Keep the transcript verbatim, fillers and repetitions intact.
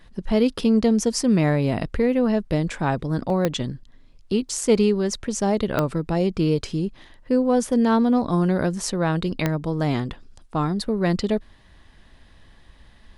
The petty kingdoms of Sumeria appear to have been tribal in origin. Each city was presided over by a deity who was the nominal owner of the surrounding arable land. Farms were rented or